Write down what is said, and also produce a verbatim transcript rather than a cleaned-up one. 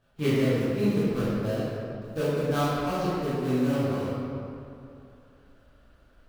hidden fingerprint, though could not positively know one.